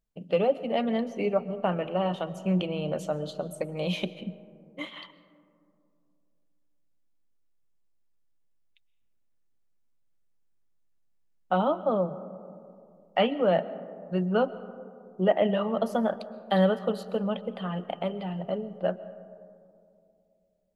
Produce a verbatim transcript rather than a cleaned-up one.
دلوقتي الام ان سي رحنا تعمل لها خمسين جنيه مثلا، مش خمسة جنيه. اه، ايوه، بالظبط. لا، اللي هو اصلا انا بدخل السوبر ماركت على الاقل على الاقل